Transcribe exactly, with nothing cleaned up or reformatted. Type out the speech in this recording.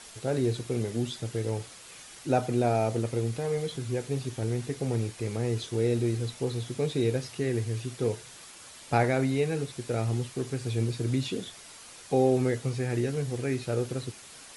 Tal, y eso pues me gusta, pero la, la, la pregunta a mí me surgía principalmente como en el tema de sueldo y esas cosas. ¿Tú consideras que el ejército paga bien a los que trabajamos por prestación de servicios? ¿O me aconsejarías mejor revisar otras opciones?